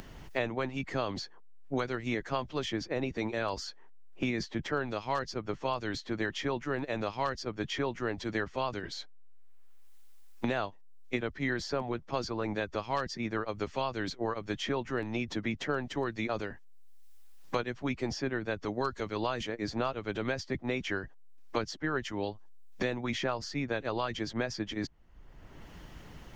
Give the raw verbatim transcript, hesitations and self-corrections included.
And when he comes, whether he accomplishes anything else, he is to turn the hearts of the fathers to their children and the hearts of the children to their fathers. Now, it appears somewhat puzzling that the hearts either of the fathers or of the children need to be turned toward the other. But if we consider that the work of Elijah is not of a domestic nature, but spiritual, then we shall see that Elijah's message is